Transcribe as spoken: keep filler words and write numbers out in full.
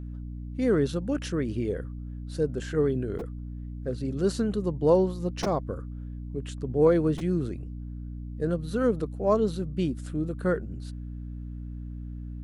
"Here is a butchery here," said the Chourineur, as he listened to the blows of the chopper which the boy was using, and observed the quarters of beef through the curtains.